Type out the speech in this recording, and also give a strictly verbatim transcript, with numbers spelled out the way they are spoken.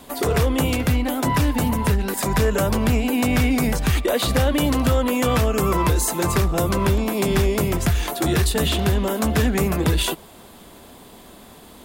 تو رو میبینم ببین دل تو دلم نیست، گشتم این دنیا رو مثل تو هم نیست، توی چشم من ببین عشق